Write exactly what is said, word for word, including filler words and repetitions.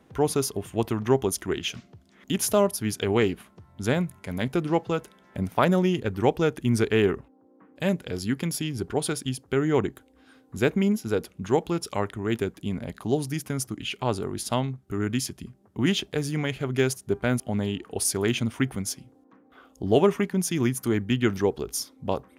process of water droplets creation. It starts with a wave, then connected droplet, and finally a droplet in the air. And as you can see, the process is periodic. That means that droplets are created in a close distance to each other with some periodicity, which, as you may have guessed, depends on a oscillation frequency. Lower frequency leads to a bigger droplets, but